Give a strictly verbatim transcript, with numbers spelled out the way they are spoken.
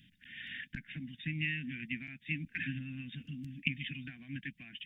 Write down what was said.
tak samozřejmě diváci, i když rozdáváme ty pláště,